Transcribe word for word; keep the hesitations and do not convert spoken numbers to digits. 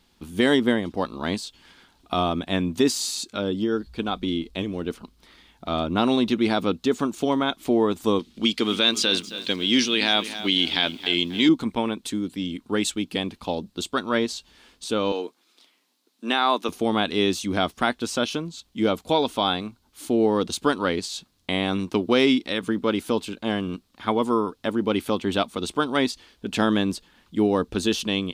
Very, very important race. Um, and this uh, year could not be any more different. Uh, not only did we have a different format for the week of events as than we usually have, we had a new component to the race weekend called the sprint race. So now the format is you have practice sessions, you have qualifying for the sprint race, and the way everybody filters, and however everybody filters out for the sprint race determines your positioning